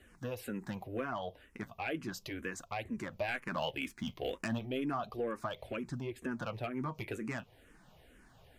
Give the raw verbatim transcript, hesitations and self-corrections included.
this and think, well, if I just do this, I can get back at all these people. And it may not glorify it quite to the extent that I'm talking about, because again,